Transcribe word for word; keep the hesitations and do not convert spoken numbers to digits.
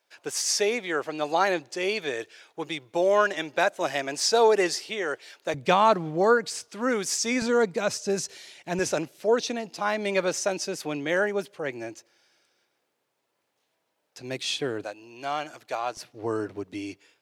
The Savior from the line of David would be born in Bethlehem. And so it is here that God works through Caesar Augustus and this unfortunate timing of a census when Mary was pregnant to make sure that none of God's word would be